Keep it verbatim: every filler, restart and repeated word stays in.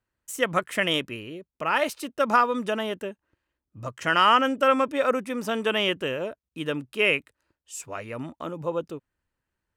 तस्य भक्षणेऽपि प्रायश्चित्तभावं जनयत्, भक्षणानन्तरमपि अरुचिं सञ्जनयत्। इदं केक् स्वयम् अनुभवतु।